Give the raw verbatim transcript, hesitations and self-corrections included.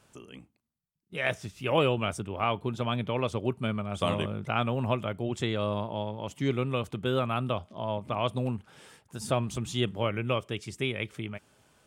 ved ikke. Ja, jo jo, men altså, du har jo kun så mange dollars at rutte med, men altså, der er nogle hold, der er gode til at, at, at styre lønloftet bedre end andre, og der er også nogen, som, som siger, at lønloftet eksisterer ikke, fordi man